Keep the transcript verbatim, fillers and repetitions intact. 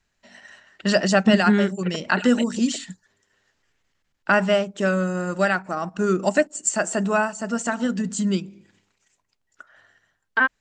J'a- J'appelle Mhm. apéro, mais apéro riche avec, euh, voilà quoi, un peu. En fait, ça, ça doit, ça doit servir de dîner.